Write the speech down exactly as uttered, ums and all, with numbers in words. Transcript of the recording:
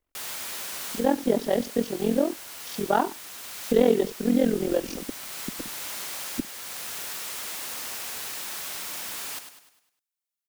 Gracias a este sonido, Shiva crea y destruye el universo.